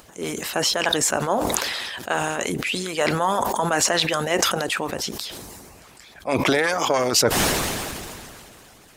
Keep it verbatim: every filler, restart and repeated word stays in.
et facial récemment, euh, et puis également en massage bien-être naturopathique. En clair, ça